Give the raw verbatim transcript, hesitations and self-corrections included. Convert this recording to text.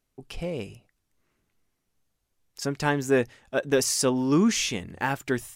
okay. Sometimes the uh, the solution after